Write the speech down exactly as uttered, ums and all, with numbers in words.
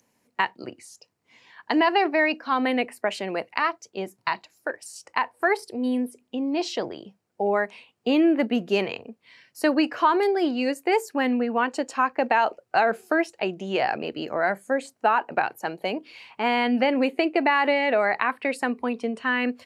at least. Another very common expression with at is at first. At first means initially or in the beginning. So we commonly use this when we want to talk about our first idea maybe, or our first thought about something, and then we think about it, or after some point in time,